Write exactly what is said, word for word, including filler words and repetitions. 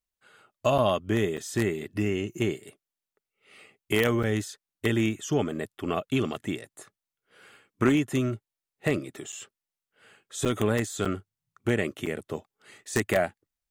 A, B, C, D, E. Airways eli suomennettuna ilmatiet. Breathing, hengitys. Circulation, verenkierto sekä